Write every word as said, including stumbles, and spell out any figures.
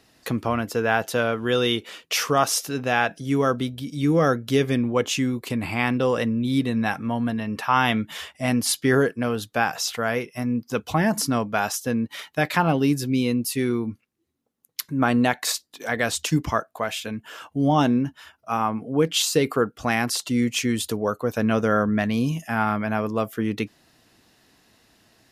component to that, to really trust that you are be- you are given what you can handle and need in that moment in time, and spirit knows best, right? And the plants know best. And that kind of leads me into my next, I guess, two-part question. One, um, which sacred plants do you choose to work with? I know there are many, um, and I would love for you to